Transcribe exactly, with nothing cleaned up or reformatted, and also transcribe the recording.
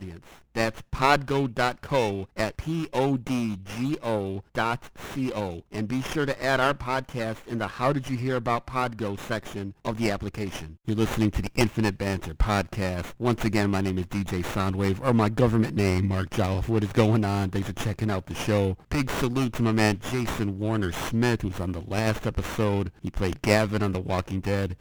That's podgo dot co at P O D G O dot C O. And be sure to add our podcast in the How Did You Hear About Podgo section of the application. You're listening to the Infinite Banter Podcast. Once again, my name is D J Soundwave, or my government name, Mark Jolliffe. What is going on? Thanks for checking out the show. Big salute to my man Jason Warner Smith, who's on the last episode. He played Gavin on The Walking Dead.